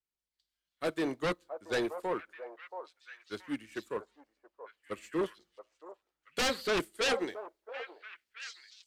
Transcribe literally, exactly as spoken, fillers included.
hat den Gott sein Volk, das jüdische Volk, verstoßen. Das sei ferne.